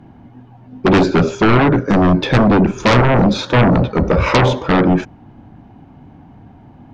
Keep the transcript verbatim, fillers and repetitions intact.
It is the third and intended final installment of the House Party